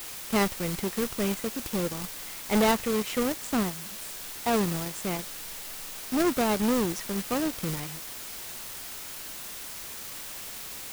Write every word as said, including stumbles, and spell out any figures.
Catherine took her place at the table, and after a short silence, Elinor said, "No bad news from Fullerton, I hope."